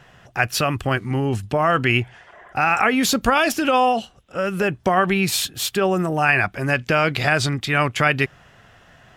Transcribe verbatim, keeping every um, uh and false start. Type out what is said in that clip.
at some point move Barbie. Uh, are you surprised at all uh, that Barbie's still in the lineup and that Doug hasn't, you know, tried to